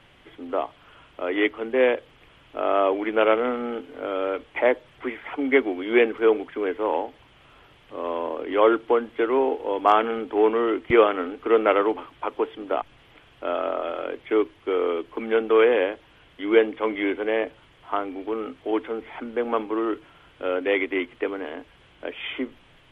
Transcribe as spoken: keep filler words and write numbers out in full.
있습니다. 어, 예컨대 어, 우리나라는 어, 백구십삼 개국 유엔 회원국 중에서 어, 열 번째로 어, 많은 돈을 기여하는 그런 나라로 바, 바꿨습니다. 어, 즉 그, 금년도에 유엔 정기유산에 한국은 오천삼백만 불을 어, 내게 돼 있기 때문에